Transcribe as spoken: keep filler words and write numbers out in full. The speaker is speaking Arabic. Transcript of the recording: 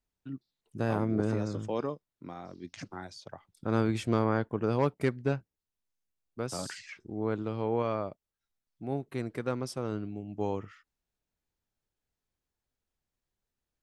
لا يا عم، او فيها زفارة ما بيجيش معايا الصراحة. انا ما بيجيش معايا معايا كل ده، هو الكبده بس، طرش. واللي هو ممكن كده مثلا الممبار.